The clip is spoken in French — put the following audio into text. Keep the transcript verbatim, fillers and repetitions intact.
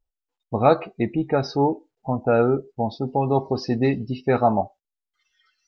Braque et Picasso, quant à eux, vont cependant procéder différemment.